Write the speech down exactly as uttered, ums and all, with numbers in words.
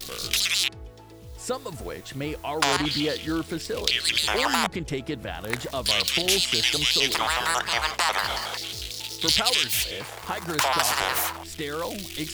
some of which may already be at your facility, or you can take advantage of our full system solution. For powders with high-growth chocolate, sterile,